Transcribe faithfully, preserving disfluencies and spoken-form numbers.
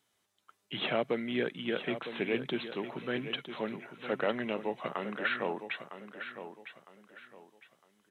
Ich habe mir Ihr exzellentes Dokument von vergangener Woche angeschaut.